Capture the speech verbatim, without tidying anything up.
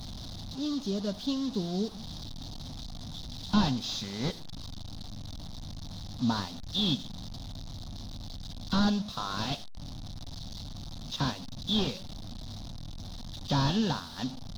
音节的拼读。按时、满意、安排、产业、展览。